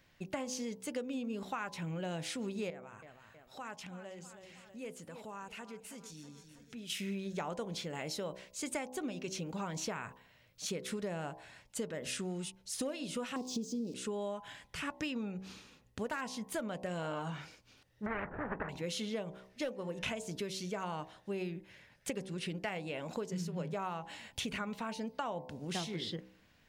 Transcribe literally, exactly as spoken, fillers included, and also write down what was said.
但是这个秘密化成了树叶吧，化成了叶子的花，它就自己必须摇动起来的时候，是在这么一个情况下写出的这本书。所以说它其实你说它并不大是这么的，我的感觉是认认为我一开始就是要为这个族群代言，或者是我要替他们发声，倒不是。